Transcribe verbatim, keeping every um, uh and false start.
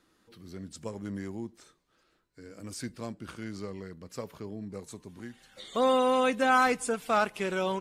וזה נצבר במהירות. הנשיא טראמפ הכריז על מצב חירום בארצות הברית. אוי די צפר קרון